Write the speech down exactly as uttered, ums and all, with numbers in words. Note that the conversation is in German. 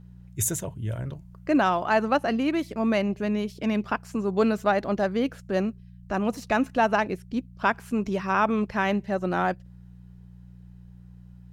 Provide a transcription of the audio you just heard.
Ist das auch Ihr Eindruck? Genau, also was erlebe ich im Moment, wenn ich in den Praxen so bundesweit unterwegs bin, dann muss ich ganz klar sagen, es gibt Praxen, die haben kein Personal.